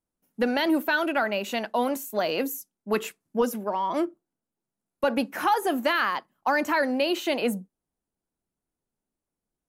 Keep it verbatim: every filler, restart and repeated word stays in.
The men who founded our nation owned slaves, which was wrong. But because of that, our entire nation is